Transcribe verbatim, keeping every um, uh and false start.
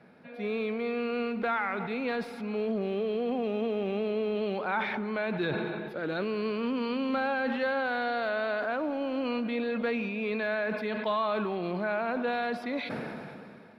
يأتي من بعدي اسمه أحمد فلما جاءهم بالبينات قالوا هذا سحر